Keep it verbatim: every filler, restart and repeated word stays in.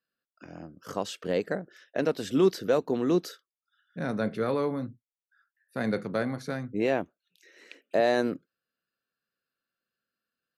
uh, gastspreker. En dat is Loet. Welkom Loet. Ja, dankjewel Owen. Fijn dat ik erbij mag zijn. Ja. En